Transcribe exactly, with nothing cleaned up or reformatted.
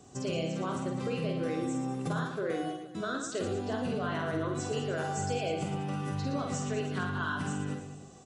Stairs was the three bedrooms, bathroom, master with W I R and ensuite are upstairs. Two off-street car parks.